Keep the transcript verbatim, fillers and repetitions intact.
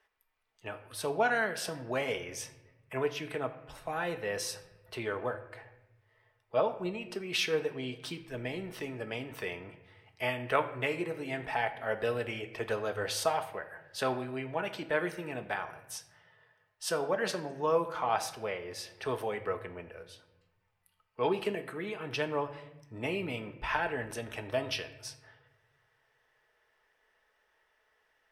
You know, so what are some ways in which you can apply this to your work? Well, we need to be sure that we keep the main thing the main thing and don't negatively impact our ability to deliver software. So we, we want to keep everything in a balance. So what are some low-cost ways to avoid broken windows? Well, we can agree on general naming patterns and conventions.